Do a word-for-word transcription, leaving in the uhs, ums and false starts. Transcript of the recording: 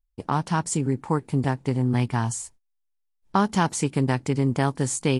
Autopsy report conducted in Lagos. Autopsy conducted in Delta State